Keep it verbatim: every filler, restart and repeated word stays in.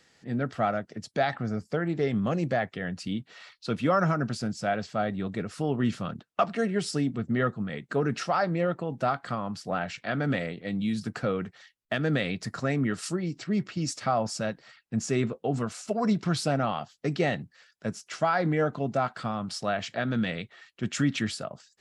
in their product. It's backed with a thirty day money back guarantee. So if you aren't one hundred percent satisfied, you'll get a full refund. Upgrade your sleep with Miracle Made. Go to try miracle dot com slash M M A and use the code M M A to claim your free three-piece towel set and save over forty percent off. Again, that's try miracle dot com slash M M A to treat yourself.